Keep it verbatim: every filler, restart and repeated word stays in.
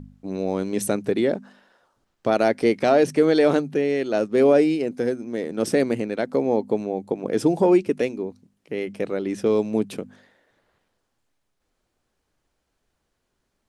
como en mi estantería, para que cada vez que me levante las veo ahí, entonces me, no sé, me genera como, como, como, es un hobby que tengo, que, que realizo mucho.